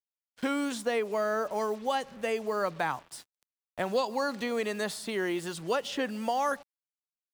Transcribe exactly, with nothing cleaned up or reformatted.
whose they were or what they were about. And what we're doing in this series is what should mark